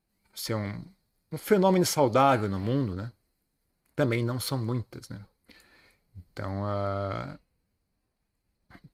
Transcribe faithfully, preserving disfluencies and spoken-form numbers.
ser um, um fenômeno saudável no mundo, né? Também não são muitas, né? Então, uh,